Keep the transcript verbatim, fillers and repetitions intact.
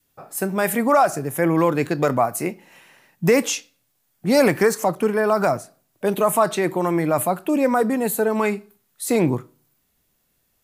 sunt mai friguroase de felul lor decât bărbații, deci ele cresc facturile la gaz. Pentru a face economii la facturi e mai bine să rămâi singur.